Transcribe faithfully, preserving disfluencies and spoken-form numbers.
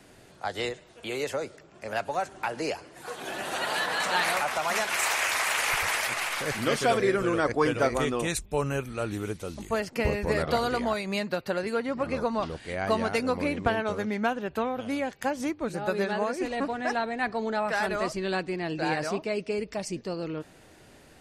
Ayer. Y hoy es hoy. Que me la pongas al día. Claro. Hasta mañana. ¿No se abrieron pero, una pero, cuenta pero, cuando...? ¿Qué, ¿Qué es poner la libreta al día? Pues que pues de todos los movimientos, te lo digo yo porque lo, como, lo haya, como tengo que ir para lo de mi madre todos los días casi, pues no, entonces mi madre voy. Se le pone la vena como una bajante claro, si no la tiene al día, claro. Así que hay que ir casi todos los...